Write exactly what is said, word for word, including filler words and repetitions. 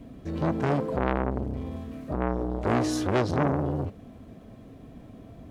Китайку и слезу.